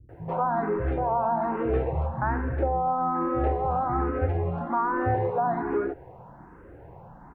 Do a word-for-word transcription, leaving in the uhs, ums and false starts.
and gone, my life was